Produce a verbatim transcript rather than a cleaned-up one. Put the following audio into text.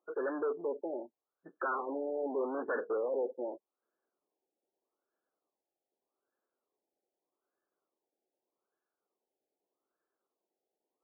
film देख लेते हैं, कहानी ढूंढनी पड़ती है और इसमें